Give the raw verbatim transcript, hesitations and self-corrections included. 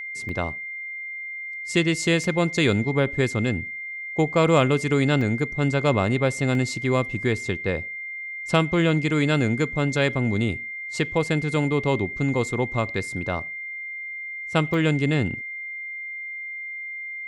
있습니다. 씨디씨의 세 번째 연구 발표에서는 꽃가루 알러지로 인한 응급 환자가 많이 발생하는 시기와 비교했을 때 산불 연기로 인한 응급 환자의 방문이 십 퍼센트 정도 더 높은 것으로 파악됐습니다. 산불 연기는